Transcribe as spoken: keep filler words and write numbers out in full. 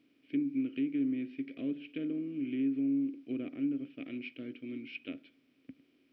finden regelmäßig Ausstellungen, Lesungen oder andere Veranstaltungen statt.